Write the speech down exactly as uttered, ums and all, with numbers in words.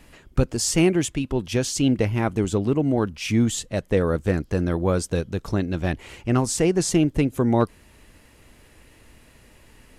But the Sanders people just seemed to have, there was a little more juice at their event than there was the, the Clinton event. And I'll say the same thing for Mark.